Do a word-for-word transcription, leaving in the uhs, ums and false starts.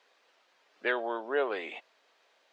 There were really